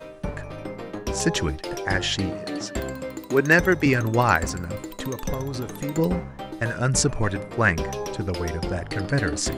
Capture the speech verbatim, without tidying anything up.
situated as she is, would never be unwise enough to oppose a feeble and unsupported flank to the weight of that confederacy.